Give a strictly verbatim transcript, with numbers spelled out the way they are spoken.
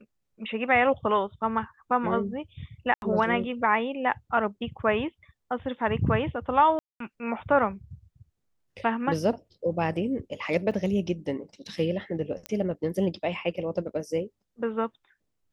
مش هجيب عيال وخلاص، فاهمة فاهمة مم. قصدي. لا هو انا مظبوط. اجيب عيل، لا اربيه كويس، اصرف عليه كويس، اطلعه م- محترم. فاهمة. بالظبط. وبعدين الحاجات بقت غالية جدا، انت متخيلة احنا دلوقتي لما بننزل نجيب اي حاجة الوضع بيبقى ازاي؟ بالظبط.